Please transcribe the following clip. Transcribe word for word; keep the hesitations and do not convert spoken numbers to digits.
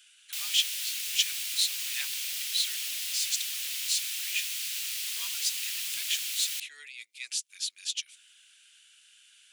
Cautions, which have been so happily inserted in the system under consideration, promise an effectual security against this mischief.